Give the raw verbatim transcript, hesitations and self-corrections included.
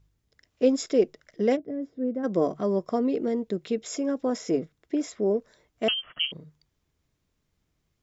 Instead, let us redouble our commitment to keep Singapore safe, peaceful, and strong.